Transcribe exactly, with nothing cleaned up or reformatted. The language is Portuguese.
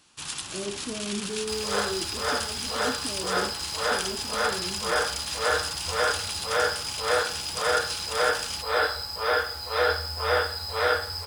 É quando o Thiago percebe